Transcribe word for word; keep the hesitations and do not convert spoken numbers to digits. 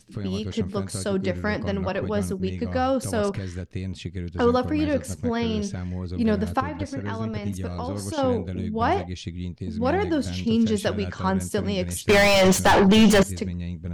így could look so different than what it was a week ago. So I would love for you to explain, you know, the five different elements, but also what, what are those changes that we constantly experience that leads us to